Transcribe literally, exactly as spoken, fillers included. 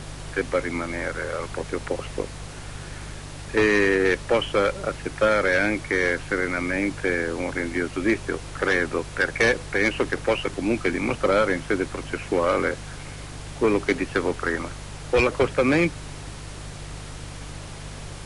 debba rimanere al proprio posto e possa accettare anche serenamente un rinvio a giudizio, credo, perché penso che possa comunque dimostrare in sede processuale quello che dicevo prima. Con l'accostamento